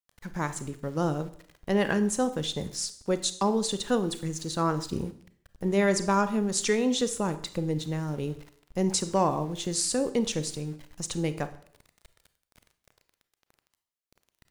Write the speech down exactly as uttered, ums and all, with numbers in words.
capacity for love, and an unselfishness which almost atones for his dishonesty. And there is about him a strange dislike to conventionality and to law which is so interesting as to make up